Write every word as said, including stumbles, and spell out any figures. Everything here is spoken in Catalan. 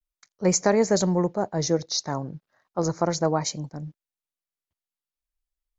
La història es desenvolupa a Georgetown, als afores de Washington.